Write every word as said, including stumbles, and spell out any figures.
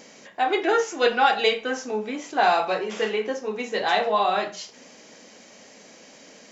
I mean those were not latest movies lah but it's the latest movies that I watched